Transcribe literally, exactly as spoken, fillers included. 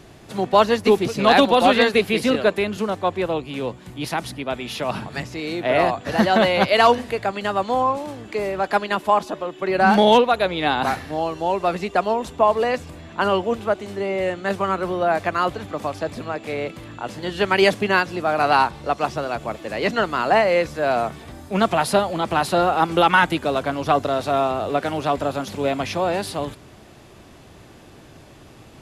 M'ho poses difícil, No t'ho poso gens difícil que tens una còpia del guió i saps qui va dir això. Home, sí, però era allò de... Era un que caminava molt, que va caminar força pel Priorat. Molt va caminar. Molt, molt. Va visitar molts pobles. En alguns va tindre més bona rebuda que en altres, però Falset sembla que al senyor Josep Maria Espinats li va agradar la plaça de la Quartera. I és normal, eh? És... Una plaça, una plaça emblemàtica, la que nosaltres, la que nosaltres ens trobem. Això és el